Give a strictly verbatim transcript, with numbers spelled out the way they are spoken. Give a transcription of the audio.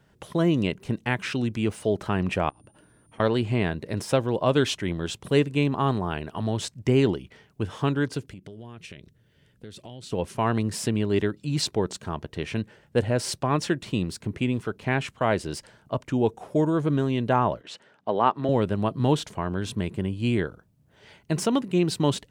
playing it can actually be a full-time job. Harley Hand and several other streamers play the game online almost daily, with hundreds of people watching. There's also a farming simulator esports competition that has sponsored teams competing for cash prizes up to a quarter of a million dollars, a lot more than what most farmers make in a year. And some of the game's most